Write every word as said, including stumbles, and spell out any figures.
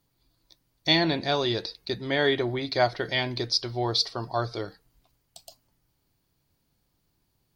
Anne and Elliot get married a week after Anne gets divorced from Arthur.